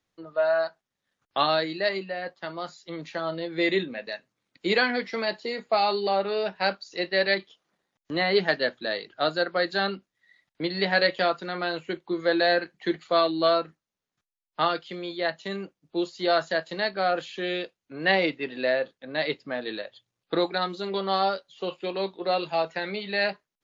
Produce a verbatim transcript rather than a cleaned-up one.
və ailə ilə təmas imkanı verilmədən İran hökuməti fəalları həbs edərək nəyi hədəfləyir? Azərbaycan Milli Hərəkatına mənsub qüvvələr, türk fəallar hakimiyyətin bu siyasətinə qarşı nə edirlər, nə etməlilər? Proqramımızın qonağı sosioloq Ural Hatəmi ilə